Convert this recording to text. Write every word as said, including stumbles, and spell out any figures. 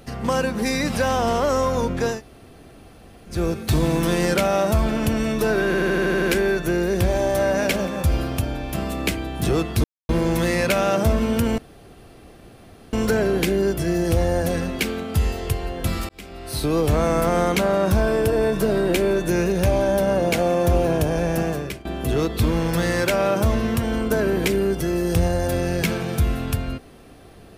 मर भी जाऊं जो तू मेरा हमदर्द है, जो तू मेरा हमदर्द है, सुहाना हर दर्द है, जो तू मेरा